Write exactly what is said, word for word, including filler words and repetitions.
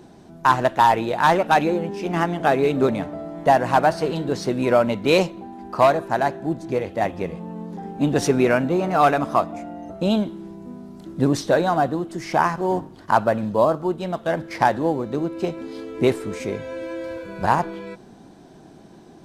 اهل قریه. اهل قریه یعنی چین؟ همین قریه این دنیا. در هوس این دو سه ویران ده کار فلک بود گره در گره. این دو سه ویران ده یعنی عالم خاک. این روستایی آمده بود تو شهر رو اولین بار بود، یه مقدارم کدو آورده بود که بفروشه. بعد